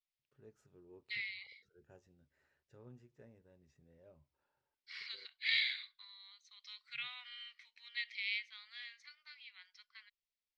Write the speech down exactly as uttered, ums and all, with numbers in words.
플렉스블 워킹 을 가지는 좋은 직장에 다니시네요. 어, 저도 그런 부분에 대해서는 상당히 만족하는